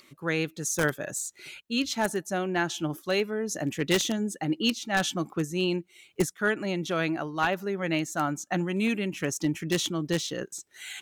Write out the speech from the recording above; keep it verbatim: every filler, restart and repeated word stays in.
grave disservice. Each has its own national flavors and traditions, and each national cuisine is currently enjoying a lively renaissance and renewed interest in traditional dishes.